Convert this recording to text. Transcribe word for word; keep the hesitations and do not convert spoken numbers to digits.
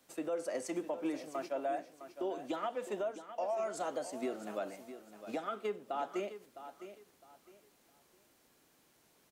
Figures ऐसे भी population माशाल्लाह है, तो यहाँ पे फिगर्स और ज्यादा सीवियर होने वाले हैं। यहाँ के बातें